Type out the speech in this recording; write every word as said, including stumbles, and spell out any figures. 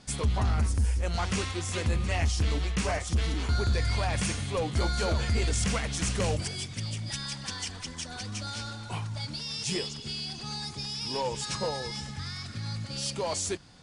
the rhymes, and my clique is international. We crashing you with that classic flow. Yo, yo, here the scratches go. Uh, yeah, Lost Cause, Scar City.